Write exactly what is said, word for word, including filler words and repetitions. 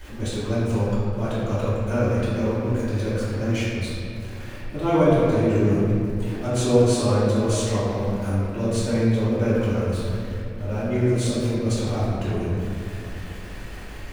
Mister Glenthorpe might have got up early to go and look at his excavations, but I went up to his room and saw the signs of a struggle and bloodstains on the bedclothes, and I knew that something must have happened to him.